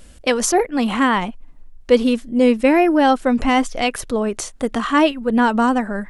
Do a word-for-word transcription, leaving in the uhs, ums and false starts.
It was certainly high, but he knew very well from past exploits that the height would not bother her.